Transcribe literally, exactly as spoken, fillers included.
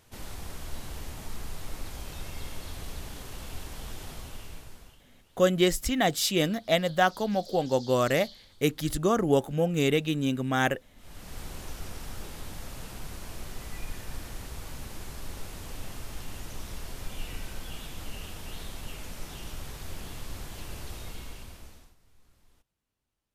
Conjestina Chieng en dhako mokwongo gore e kit goruok mong'ere gi nying mar